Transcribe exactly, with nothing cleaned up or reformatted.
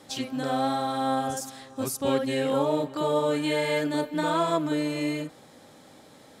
Вчить нас, Господнє око є над нами.